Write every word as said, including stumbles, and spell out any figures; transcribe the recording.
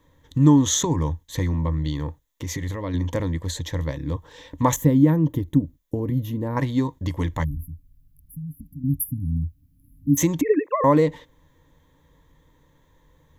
non solo sei un bambino che si ritrova all'interno di questo cervello, ma sei anche tu originario di quel paese. Sentire le parole